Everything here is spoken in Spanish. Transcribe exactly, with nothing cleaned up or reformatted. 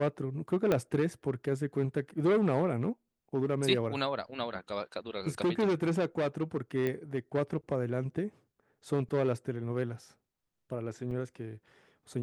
cuatro, ¿no? Creo que a las tres, porque hace cuenta que dura una hora, ¿no? O dura Sí, media hora. una hora, una hora acaba- ca- dura el Pues creo que es de capítulo. tres a cuatro porque de cuatro para adelante son todas las telenovelas. Para las señoras que,